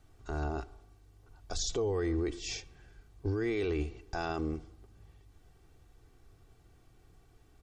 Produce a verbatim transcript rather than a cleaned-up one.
uh, a story which really um,